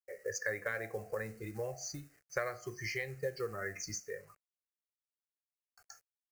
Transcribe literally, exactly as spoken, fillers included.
e per scaricare i componenti rimossi sarà sufficiente aggiornare il sistema.